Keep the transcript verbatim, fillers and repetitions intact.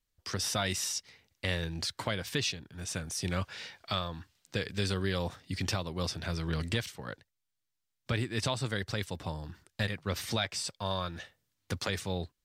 precise and quite efficient in a sense, you know. Um, there, there's a real, you can tell that Wilson has a real gift for it. But it's also a very playful poem, and it reflects on the playful